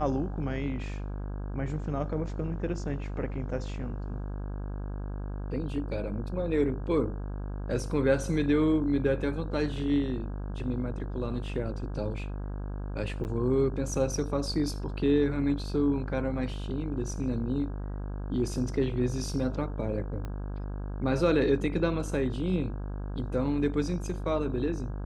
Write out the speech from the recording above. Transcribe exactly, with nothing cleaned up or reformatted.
maluco, mas, mas no final acaba ficando interessante pra quem tá assistindo. Entendi, cara. Muito maneiro. Pô, essa conversa me deu, me deu até vontade de, de me matricular no teatro e tal. Acho que eu vou pensar se eu faço isso, porque eu realmente sou um cara mais tímido, assim, na minha, e eu sinto que às vezes isso me atrapalha, cara. Mas olha, eu tenho que dar uma saidinha, então depois a gente se fala, beleza?